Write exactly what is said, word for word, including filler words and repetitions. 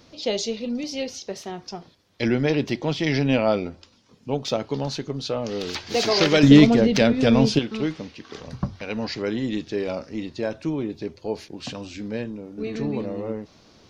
Qui a géré le musée aussi passé un temps. Et le maire était conseiller général. Donc ça a commencé comme ça. C'est Chevalier qui a, début, qui, a, qui a lancé oui. le truc un petit peu. Raymond Chevalier, il était, à, il était à tout, il était prof aux sciences humaines, de oui, tout. Oui, oui, voilà, oui. Ouais.